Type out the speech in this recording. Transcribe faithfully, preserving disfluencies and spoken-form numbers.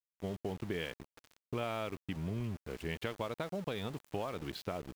com ponto br. Claro que muita gente agora está acompanhando fora do estado